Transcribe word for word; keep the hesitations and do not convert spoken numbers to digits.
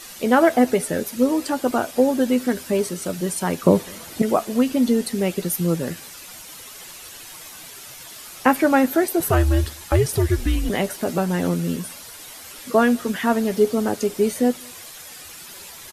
In other episodes, we will talk about all the different phases of this cycle and what we can do to make it smoother. After my first assignment, I started being an expat by my own means, going from having a diplomatic visit